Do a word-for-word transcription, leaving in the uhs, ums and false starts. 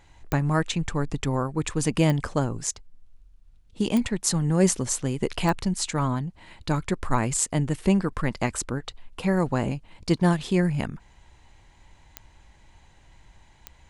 by marching toward the door, which was again closed. He entered so noiselessly that Captain Strawn, Doctor Price, and the fingerprint expert, Carraway, did not hear him.